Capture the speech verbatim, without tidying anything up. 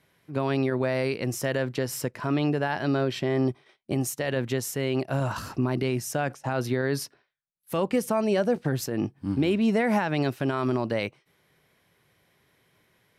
going your way, instead of just succumbing to that emotion, instead of just saying, ugh, my day sucks, how's yours? Focus on the other person. Mm-hmm. Maybe they're having a phenomenal day.